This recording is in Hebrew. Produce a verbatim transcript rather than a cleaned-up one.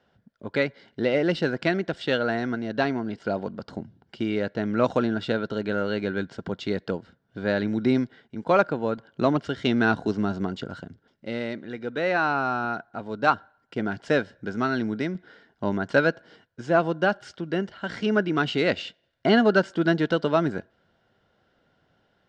אוקיי? לאלה שזה כן מתאפשר להם, אני עדיין ממליץ לעבוד בתחום. כי אתם לא יכולים לשבת רגל על רגל ולצפות שיהיה טוב. והלימודים, עם כל הכבוד, לא מצריכים מאה אחוז מהזמן שלכם. לגבי העבודה כמעצב בזמן הלימודים, או מעצבת, זה עבודת סטודנט הכי מדהימה שיש. אין עבודת סטודנט יותר טובה מזה.